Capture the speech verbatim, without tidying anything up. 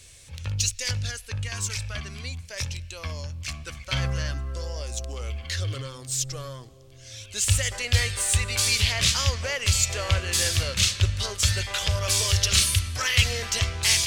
Just down past the gas works by the meat factory door, the Five Lamb Boys were coming on strong. The Saturday night city beat had already started, and the, the Pulse, the Corner Boys just sprang into action.